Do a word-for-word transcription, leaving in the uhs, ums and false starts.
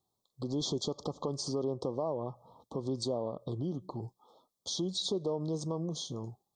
Gdy się ciotka w końcu zorientowała, powiedziała: Emilku, przyjdźcie do mnie z mamusią.